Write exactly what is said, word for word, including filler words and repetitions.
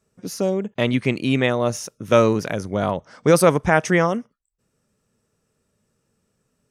episode, and you can email us those as well. We also have a Patreon.